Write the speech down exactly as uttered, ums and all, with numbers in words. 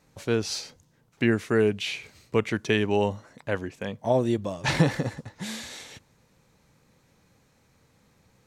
office, beer fridge, butcher table, everything. All of the above.